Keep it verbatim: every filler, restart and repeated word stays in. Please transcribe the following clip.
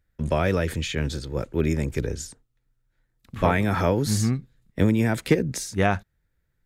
buy life insurance is what? What do you think it is? Buying a house, mm-hmm. and when you have kids. Yeah.